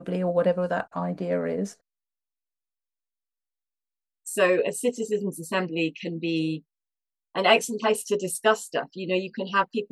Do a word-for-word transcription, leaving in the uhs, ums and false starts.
or whatever that idea is. So a citizens' assembly can be an excellent place to discuss stuff. You know, you can have people